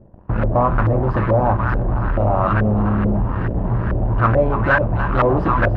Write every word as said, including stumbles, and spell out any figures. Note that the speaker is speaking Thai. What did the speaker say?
แล้วก็ทำให้รู้สึกว่าเออมันทำให้เรารู้สึกแบบ